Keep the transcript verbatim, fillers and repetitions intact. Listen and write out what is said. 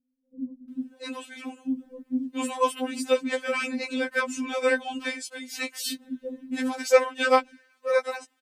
Los nuevos turistas viajarán en la cápsula Dragon de SpaceX, que fue desarrollada para trasladar